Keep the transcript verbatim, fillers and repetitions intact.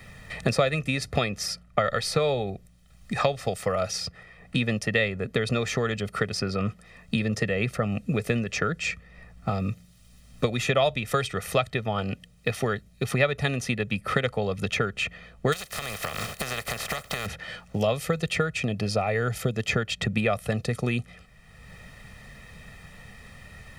And so I think these points are, are so helpful for us even today, that there's no shortage of criticism even today from within the church. Um, but we should all be first reflective on if we're if we have a tendency to be critical of the church, where's it coming from? Is it a constructive love for the church and a desire for the church to be authentically